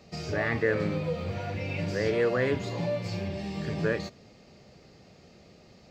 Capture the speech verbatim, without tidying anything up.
random radio waves converts